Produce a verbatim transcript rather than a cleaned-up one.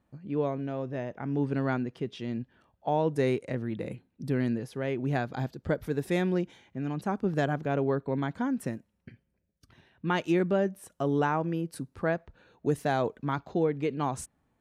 You all know that I'm moving around the kitchen all day, every day during this, right? We have, I have to prep for the family. And then on top of that, I've got to work on my content. My earbuds allow me to prep without my cord getting all